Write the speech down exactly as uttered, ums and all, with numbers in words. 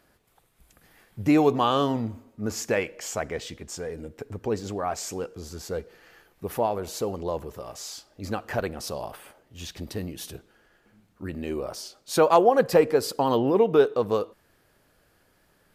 deal with my own mistakes, I guess you could say, and the, the places where I slip, is to say, the Father's so in love with us. He's not cutting us off. He just continues to renew us. So I want to take us on a little bit of a